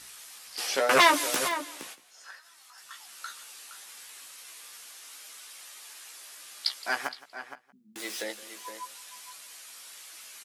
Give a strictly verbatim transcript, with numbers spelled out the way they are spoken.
Sorry. Uh-huh, uh-huh. You say, you say.